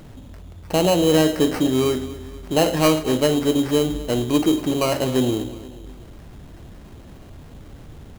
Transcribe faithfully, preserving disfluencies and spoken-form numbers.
Tanah Merah Kechil Road, Lighthouse Evangelism and Bukit Timah Avenue.